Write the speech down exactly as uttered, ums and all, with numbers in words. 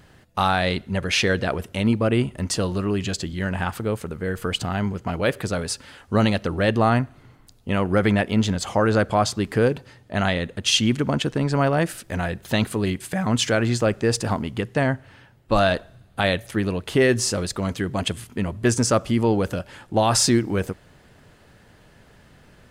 I never shared that with anybody until literally just a year and a half ago for the very first time with my wife, because I was running at the red line, you know, revving that engine as hard as I possibly could. And I had achieved a bunch of things in my life, and I had thankfully found strategies like this to help me get there. But I had three little kids. I was going through a bunch of, you know, business upheaval with a lawsuit with